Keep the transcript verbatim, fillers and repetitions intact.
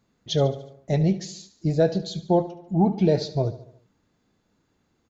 The advantage of N X is that it supports rootless mode.